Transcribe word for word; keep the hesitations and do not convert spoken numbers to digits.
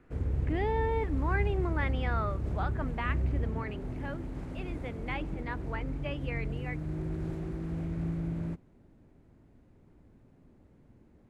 Good morning, millennials. Welcome back to the Morning Toast. It is a nice enough Wednesday here in New York.